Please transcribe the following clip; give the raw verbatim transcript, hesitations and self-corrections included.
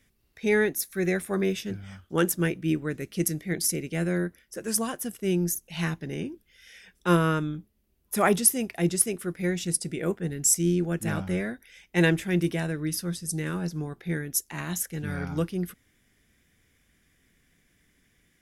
parents for their formation. Yeah. Once might be where the kids and parents stay together. So there's lots of things happening. Um, so I just think, I just think for parishes to be open and see what's yeah. out there. And I'm trying to gather resources now as more parents ask and yeah. are looking for